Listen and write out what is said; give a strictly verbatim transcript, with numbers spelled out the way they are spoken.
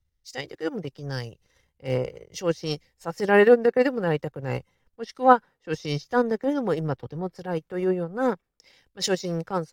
したいんだけどもできない。えー、昇進させられるんだけれどもなりたくない。もしくは昇進したんだけれども今とても辛いというような、まあ、昇進に関す